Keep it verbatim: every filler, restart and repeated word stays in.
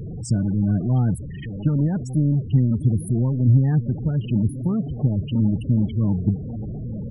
Saturday Night Live. Jody Epstein came to the fore when he asked a question, the first question in the twenty twelve